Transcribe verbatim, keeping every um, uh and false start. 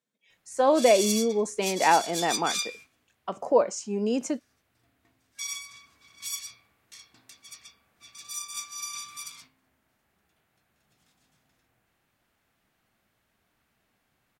so that you will stand out in that market. Of course, you need to